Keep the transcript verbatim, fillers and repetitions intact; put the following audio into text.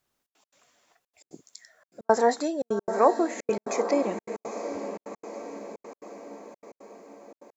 возрождение европы фильм четыре